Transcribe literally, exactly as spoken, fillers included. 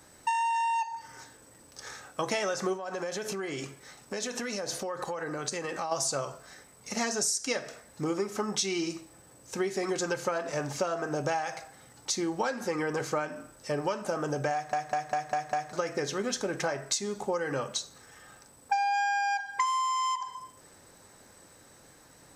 Okay, let's move on to measure three. Measure three has four quarter notes in it also. It has a skip moving from G, three fingers in the front and thumb in the back, to one finger in the front and one thumb in the back, back, back, back, back, back like this. We're just going to try two quarter notes.